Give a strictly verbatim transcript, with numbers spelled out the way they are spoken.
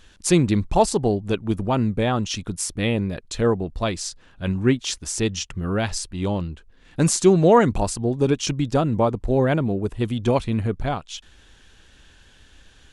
It seemed impossible that with one bound she could span that terrible place and reach the sedged morass beyond, and still more impossible that it should be done by the poor animal with Heavy Dot in her pouch.